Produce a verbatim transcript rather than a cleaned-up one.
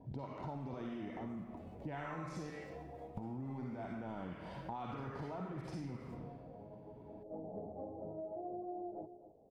dot com dot a u. I'm guaranteed ruined that name. Uh, they're a collaborative team of